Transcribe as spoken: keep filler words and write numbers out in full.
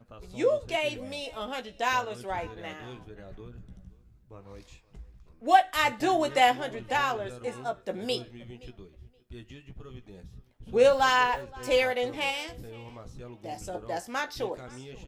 You gave me a hundred dollars right now. Boa noite. What I do with that hundred dollars is up to me. Will I tear it in half? That's up. That's my choice.